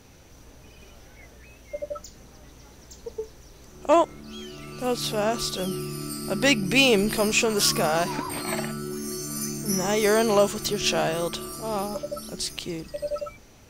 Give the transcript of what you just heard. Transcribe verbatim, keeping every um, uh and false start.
Oh, that was fast. And a big beam comes from the sky. Now you're in love with your child. Aw, that's cute.